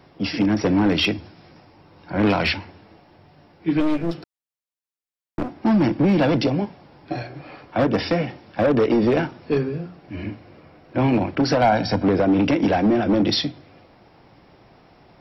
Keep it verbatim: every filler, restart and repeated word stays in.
Il finance seulement les jeunes, avec l'argent. Il venait juste. Non, mais lui, il avait diamant, ah, oui. Avec des fers, avec des E V A. E V A. Mmh. Donc, bon, tout ça là, c'est pour les Américains, il a mis la main dessus.